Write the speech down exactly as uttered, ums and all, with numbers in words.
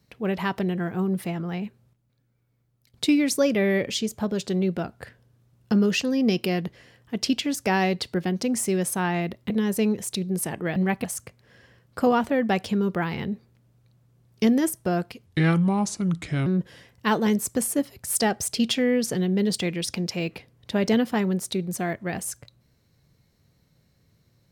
what had happened in her own family. Two years later, she's published a new book, Emotionally Naked, A Teacher's Guide to Preventing Suicide and Recognizing Students at Risk, co-authored by Kim O'Brien. In this book, Ann Moss and Kim outline specific steps teachers and administrators can take to identify when students are at risk.